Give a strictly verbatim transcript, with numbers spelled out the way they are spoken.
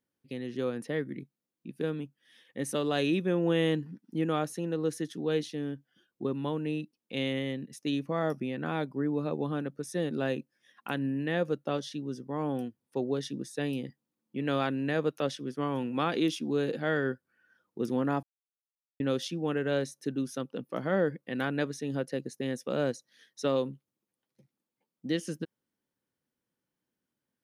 Is your integrity. You feel me? And so, like, even when, you know, I seen the little situation with Monique and Steve Harvey, and I agree with her one hundred percent. Like, I never thought she was wrong for what she was saying. You know, I never thought she was wrong. My issue with her was when I, you know, she wanted us to do something for her, and I never seen her take a stance for us. So this is the